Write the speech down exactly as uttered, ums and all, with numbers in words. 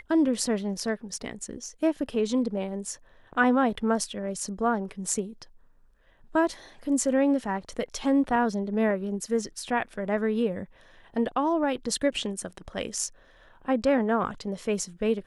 Under certain circumstances, if occasion demands, I might muster a sublime conceit. But, considering the fact that ten thousand Americans visit Stratford every year, and all write descriptions of the place, I dare not, in the face of Baedeker,